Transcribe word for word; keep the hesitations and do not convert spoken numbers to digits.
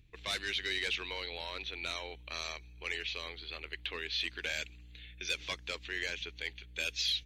Five years ago, you guys were mowing lawns, and now uh, one of your songs is on a Victoria's Secret ad. Is that fucked up for you guys to think that that's